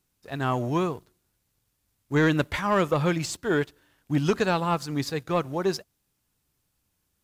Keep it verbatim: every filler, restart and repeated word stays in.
and our world. Where in the power of the Holy Spirit, we look at our lives and we say, God, what is